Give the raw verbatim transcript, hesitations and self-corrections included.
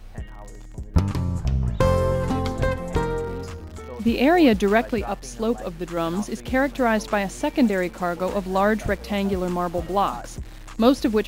ten hours when we look. The area directly upslope of the drums is characterized by a secondary cargo of large rectangular marble blocks, most of which